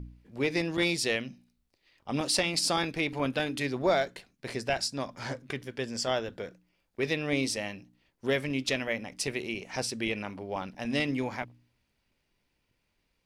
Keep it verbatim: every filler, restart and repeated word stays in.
within reason. I'm not saying sign people and don't do the work, because that's not good for business either, but within reason, revenue generating activity has to be your number one, and then you'll have